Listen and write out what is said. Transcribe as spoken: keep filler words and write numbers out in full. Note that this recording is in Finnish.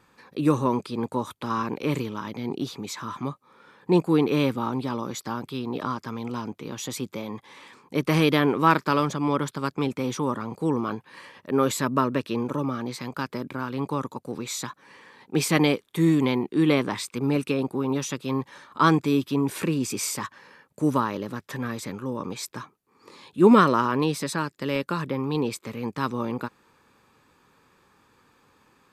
johonkin kohtaan erilainen ihmishahmo, niin kuin Eeva on jaloistaan kiinni Aatamin lantiossa siten, että heidän vartalonsa muodostavat miltei suoran kulman noissa Balbeckin romaanisen katedraalin korkokuvissa, missä ne tyynen ylevästi, melkein kuin jossakin antiikin friisissä, kuvailevat naisen luomista. Jumalaa niissä saattelee kahden ministerin tavoin.